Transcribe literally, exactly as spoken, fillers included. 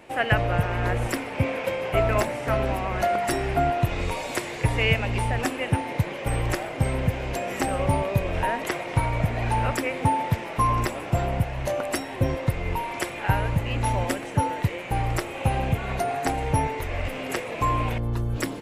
Sa labas. Dito ako sa mall. Kasi mag-isa lang din ako. So, ah, okay. I'll be home.